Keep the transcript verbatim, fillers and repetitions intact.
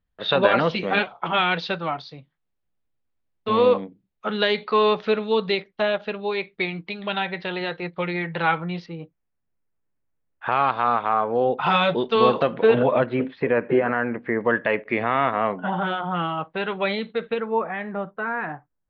अरशद है ना वारसी उसमें? अ- हाँ, अरशद वारसी। हम्म। तो लाइक फिर वो देखता है, फिर वो एक पेंटिंग बना के चली जाती है थोड़ी डरावनी सी। हाँ हाँ हाँ, वो हाँ वो तो वो मतलब फिर, वो अजीब सी रहती है, अनअनफीबल टाइप की। हाँ हाँ। हाँ हाँ, फिर वहीं पे फिर वो एंड होता है।